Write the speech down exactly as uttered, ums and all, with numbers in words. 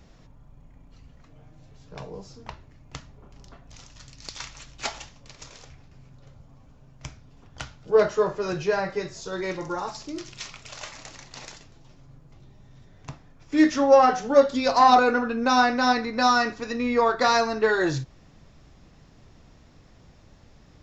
Scott Wilson. Retro for the Jackets, Sergei Bobrovsky. Future Watch rookie auto number to nine ninety-nine for the New York Islanders,